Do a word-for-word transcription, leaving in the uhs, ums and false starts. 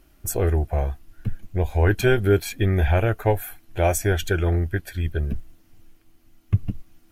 Europa. Noch heute wird in Harrachov Glasherstellung betrieben.